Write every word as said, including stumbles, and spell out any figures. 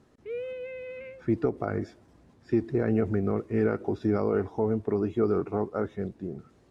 Fito Páez, siete años menor, era considerado el joven prodigio del rock argentino.